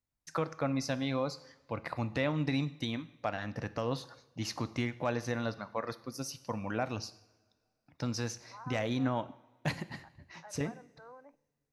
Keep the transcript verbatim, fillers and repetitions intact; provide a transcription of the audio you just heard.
Discord con mis amigos porque junté a un Dream Team para entre todos discutir cuáles eran las mejores respuestas y formularlas. Entonces, de ahí ¡Wow! no, ¿sí? Armaron todo un equipo.